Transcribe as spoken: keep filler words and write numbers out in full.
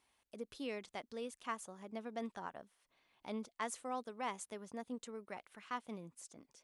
It appeared that Blaise Castle had never been thought of, and as for all the rest, there was nothing to regret for half an instant.